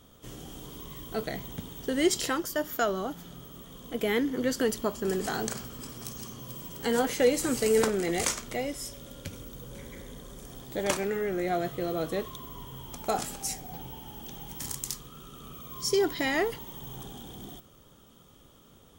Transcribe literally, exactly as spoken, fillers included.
Okay, so these chunks that fell off, again, I'm just going to pop them in the bag. And I'll show you something in a minute, guys, that I don't know really how I feel about it. But, see up here?